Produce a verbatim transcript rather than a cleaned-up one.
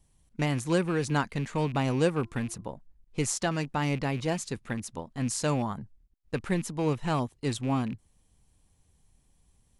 Man's liver is not controlled by a liver principle, his stomach by a digestive principle, and so on. The principle of health is one.